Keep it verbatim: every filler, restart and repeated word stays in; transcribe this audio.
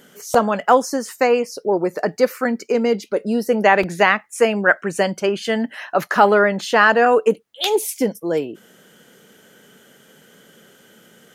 someone else's face or with a different image, but using that exact same representation of color and shadow, it instantly